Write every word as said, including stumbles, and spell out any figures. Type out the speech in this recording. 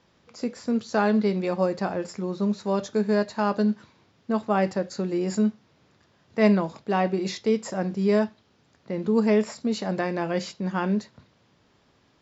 siebzigsten Psalm, den wir heute als Losungswort gehört haben, noch weiter zu lesen. Dennoch bleibe ich stets an dir, denn du hältst mich an deiner rechten Hand.